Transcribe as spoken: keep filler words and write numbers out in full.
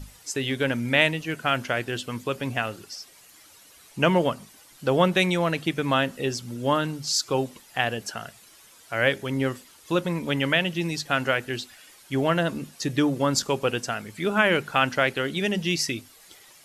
So you're going to manage your contractors when flipping houses. Number one, the one thing you want to keep in mind is one scope at a time. All right, when you're flipping, when you're managing these contractors, you want them to do one scope at a time. If you hire a contractor or even a G C,